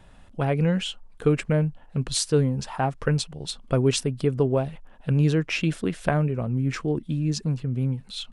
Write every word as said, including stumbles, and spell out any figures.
Wagoners, coachmen, and postilions have principles by which they give the way, and these are chiefly founded on mutual ease and convenience.